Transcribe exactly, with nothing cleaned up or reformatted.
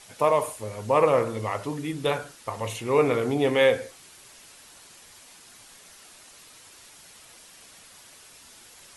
احترف بره اللي بعتوه جديد ده بتاع برشلونه لامين يامال.